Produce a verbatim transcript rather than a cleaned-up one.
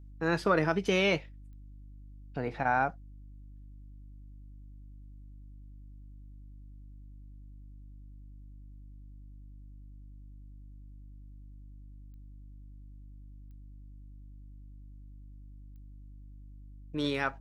อ่าสวัสดีครับพี่เจสวัสดีครับมีครับ